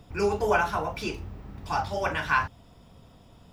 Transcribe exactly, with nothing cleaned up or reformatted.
รู้ตัวแล้วค่ะว่าผิดขอโทษนะคะ